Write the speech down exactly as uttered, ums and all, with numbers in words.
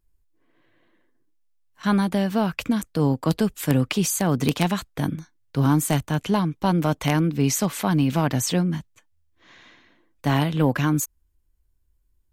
Han hade vaknat och gått upp för att kissa och dricka vatten då han sett att lampan var tänd vid soffan i vardagsrummet. Där låg hans